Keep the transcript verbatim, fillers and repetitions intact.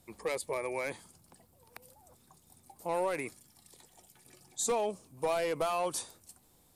Impressed, by the way. Alrighty. So, by about